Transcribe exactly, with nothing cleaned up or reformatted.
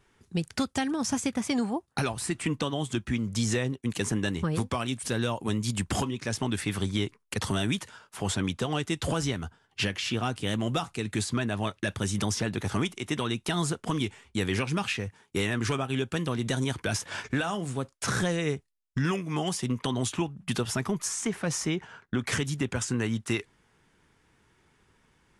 Mais totalement, ça c'est assez nouveau. Alors c'est une tendance depuis une dizaine, une quinzaine d'années. Oui. Vous parliez tout à l'heure, Wendy, du premier classement de février quatre-vingt-huit. François Mitterrand a été troisième. Jacques Chirac et Raymond Barre, quelques semaines avant la présidentielle de quatre-vingt-huit, étaient dans les quinze premiers. Il y avait Georges Marchais, il y avait même Jean-Marie Le Pen dans les dernières places. Là, on voit très longuement, c'est une tendance lourde du top cinquante, s'effacer le crédit des personnalités